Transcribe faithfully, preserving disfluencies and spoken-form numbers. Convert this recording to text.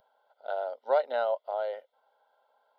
Uh, right now, I